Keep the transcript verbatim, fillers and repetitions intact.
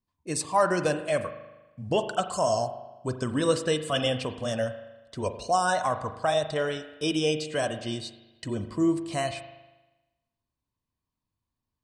is harder than ever. Book a call with the Real Estate Financial Planner to apply our proprietary eighty-eight strategies to improve cash